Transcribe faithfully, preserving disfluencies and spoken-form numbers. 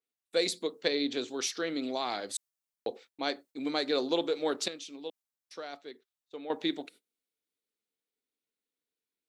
Facebook page as we're streaming live. So might we might get a little bit more attention, a little traffic, so more people can